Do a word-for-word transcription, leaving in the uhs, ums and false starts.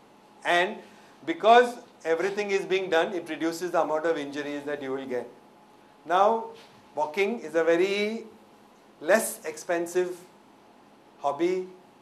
And because everything is being done, it reduces the amount of injuries that you will get. Now, walking is a very less expensive hobby